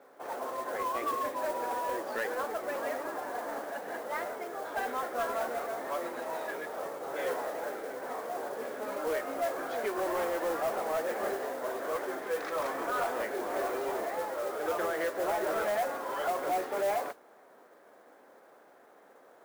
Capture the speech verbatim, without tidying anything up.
Great, thank you. Great. Wait, just get one right here, brother. Right here. Looking right here for that.